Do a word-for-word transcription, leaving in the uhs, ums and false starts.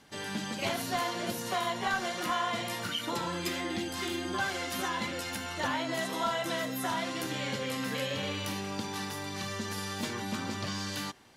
Gestern ist Vergangenheit, hol dir nicht die neue Zeit. Deine Träume zeigen dir den Weg.